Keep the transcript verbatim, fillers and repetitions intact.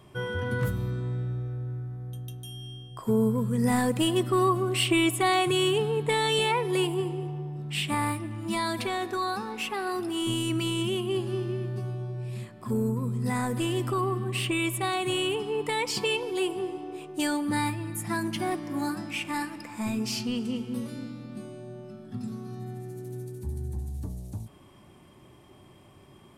古老的故事在你的眼里闪耀着多少秘密，古老的故事在你的心里又埋藏着多少叹息。